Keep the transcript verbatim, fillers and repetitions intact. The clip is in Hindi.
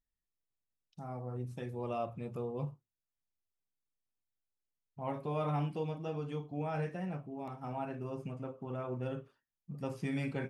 हाँ भाई, सही बोला आपने तो वो। और तो और हम तो मतलब जो कुआं रहता है ना, कुआं हमारे दोस्त मतलब पूरा उधर मतलब स्विमिंग करके